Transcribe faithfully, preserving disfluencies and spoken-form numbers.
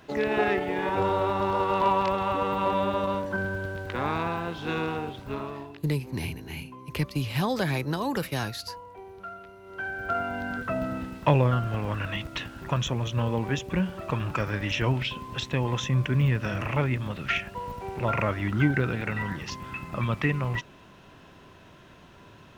Nu denk ik, nee, nee, nee. Ik heb die helderheid nodig juist. Hola, molt bona nit. Quan són les nou del vespre, com cada dijous, esteu a la sintonia de Ràdio Maduixa, la ràdio lliure de Granollers, emetent els